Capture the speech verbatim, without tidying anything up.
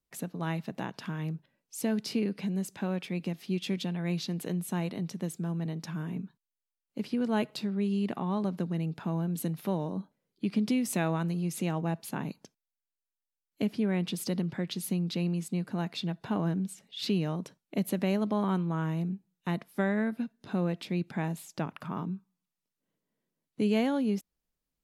of life at that time, so too can this poetry give future generations insight into this moment in time. If you would like to read all of the winning poems in full, you can do so on the U C L website. If you are interested in purchasing Jamie's new collection of poems, Shield, it's available online at verve poetry press dot com. The Yale U C